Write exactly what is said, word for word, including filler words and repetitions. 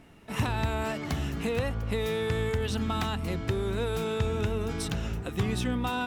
Here's my boots. These are my